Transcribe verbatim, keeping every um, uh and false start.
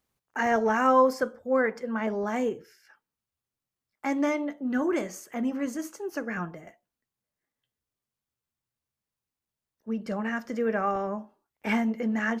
I allow support in my life. And then notice any resistance around it. We don't have to do it all. And imagine